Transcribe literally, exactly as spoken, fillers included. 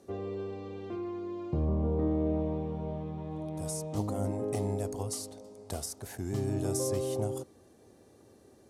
Das Puckern in der Brust, das Gefühl, das sich nach